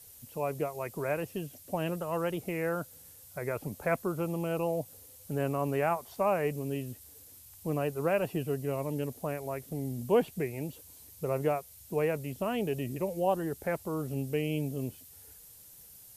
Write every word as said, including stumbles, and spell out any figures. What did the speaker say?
So I've got like radishes planted already here. I got some peppers in the middle. And then on the outside, when these, when I, the radishes are gone, I'm gonna plant like some bush beans. But I've got, the way I've designed it is you don't water your peppers and beans and